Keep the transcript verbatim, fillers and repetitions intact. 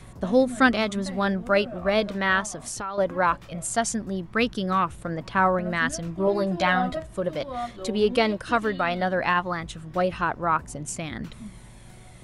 The whole front edge was one bright red mass of solid rock, incessantly breaking off from the towering mass and rolling down to the foot of it, to be again covered by another avalanche of white-hot rocks and sand.